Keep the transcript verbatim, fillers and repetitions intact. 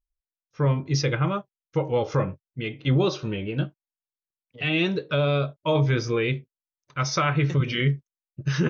from Isegahama. For, well, from it was from Miyagino, yeah. and uh, obviously Asahi Fuji.